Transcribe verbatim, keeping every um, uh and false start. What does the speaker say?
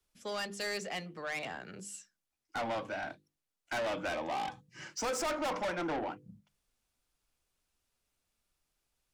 influencers and brands. I love that. I love that a lot. So let's talk about point number one.